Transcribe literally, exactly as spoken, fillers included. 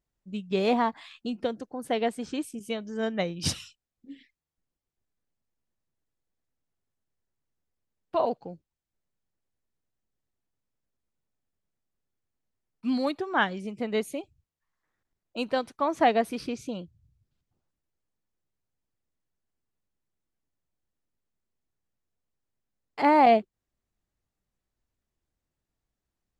de guerra, então tu consegue assistir sim, Senhor dos Anéis. Pouco, muito mais, entendeu? Sim? Então tu consegue assistir sim. É,